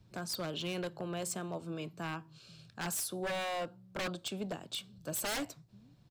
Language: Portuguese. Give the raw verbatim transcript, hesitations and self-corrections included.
na sua agenda, comecem a movimentar a sua produtividade, tá certo?